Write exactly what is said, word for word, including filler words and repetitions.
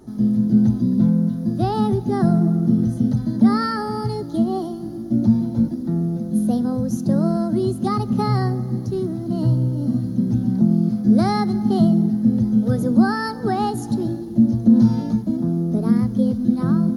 There it goes, gone again. Same old story's gotta come to an end. Love and hate was a one-way street, but I'm getting on.